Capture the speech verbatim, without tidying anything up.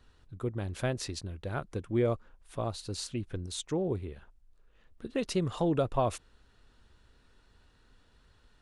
The good man fancies, no doubt, that we are fast asleep in the straw here. But let him hold up our